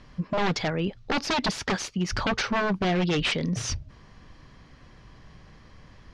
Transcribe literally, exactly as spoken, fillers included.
military also discuss these cultural variations.